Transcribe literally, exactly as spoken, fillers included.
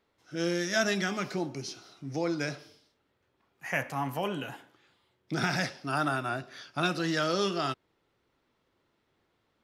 Jag hade en gammal kompis, Volle. Heter han Volle? Nej, nej, nej, nej. Han heter Göran.